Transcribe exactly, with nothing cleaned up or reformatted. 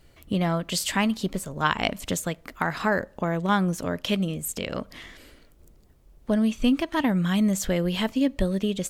you know, just trying to keep us alive, just like our heart or lungs or kidneys do. When we think about our mind this way, we have the ability to